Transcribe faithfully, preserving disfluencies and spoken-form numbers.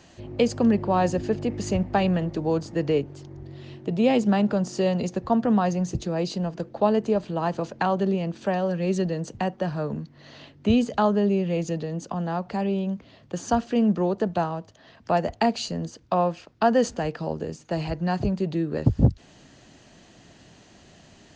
Eskom requires a fifty percent payment towards the debt. The D A's main concern is the compromising situation of the quality of life of elderly and frail residents at the home. These elderly residents are now carrying the suffering brought about by the actions of other stakeholders they had nothing to do with.